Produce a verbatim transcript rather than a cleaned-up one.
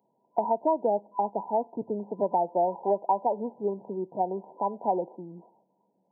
A hotel guest asked a housekeeping supervisor who was outside his room to replenish some toiletries.